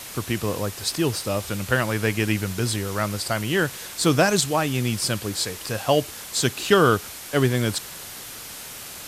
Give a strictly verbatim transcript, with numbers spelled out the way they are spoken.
for people that like to steal stuff, and apparently they get even busier around this time of year. So that is why you need SimpliSafe, to help secure everything that's